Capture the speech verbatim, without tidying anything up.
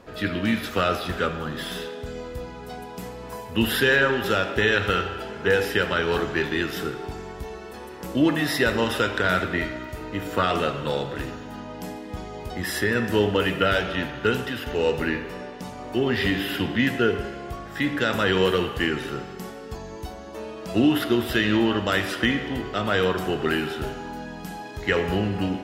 de Luiz Vaz de Camões. Dos céus à terra desce a maior beleza, une-se a nossa carne e fala nobre. E sendo a humanidade dantes pobre, hoje subida fica a maior alteza. Busca o Senhor mais rico a maior pobreza, que ao mundo